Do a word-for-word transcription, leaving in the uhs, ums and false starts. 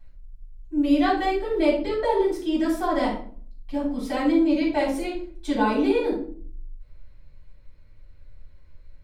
मेरा bank negative balance की दस्सा दा ऐ? क्या कुसै ने मेरे पैसे चुराई ले न?